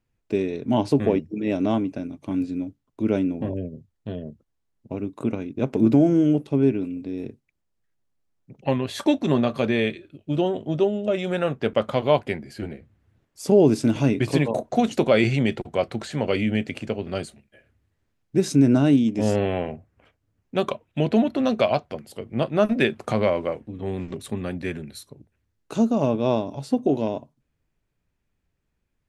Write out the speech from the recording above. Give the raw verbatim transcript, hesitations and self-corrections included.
て、まあ、あそこは有うん。名やな、みたいな感じのぐらいのがうん。うん。あるくらいで、やっぱうどんを食べるんで、あの、四国の中で、うどん、うどんが有名なのってやっぱり香川県ですよね。そうですね、はい、別にこ香川高知とか愛媛とか徳島が有名って聞いたことないですもんね。ですね、ないです。うん。なんか、もともとなんかあったんですか？な、なんで香川がうどんそんなに出るんですか？香川が、あそこが、